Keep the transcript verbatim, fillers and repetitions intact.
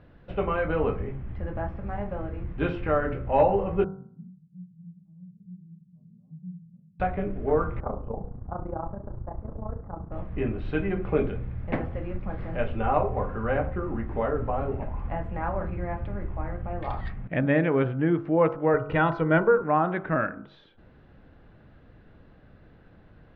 best of my ability, to the best of my ability, discharge all of the Second Ward Council of the office of Second Ward Council in the City of Clinton, in the City of Clinton, as now or hereafter required by law. As now or hereafter required by law. And then it was new Fourth Ward Council member Rhonda Kearns.